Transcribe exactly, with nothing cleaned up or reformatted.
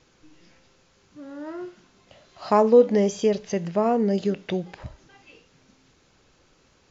холодное сердце два на ютуб